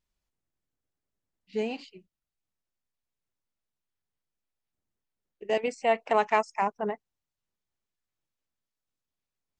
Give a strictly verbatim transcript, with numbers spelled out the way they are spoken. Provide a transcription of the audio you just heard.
Gente, deve ser aquela cascata, né?